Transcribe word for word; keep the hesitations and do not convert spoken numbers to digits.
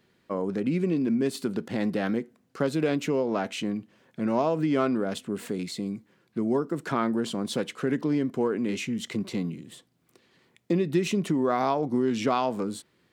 Oh, that even in the midst of the pandemic, presidential election, and all of the unrest we're facing, the work of Congress on such critically important issues continues. In addition to Raul Grijalva's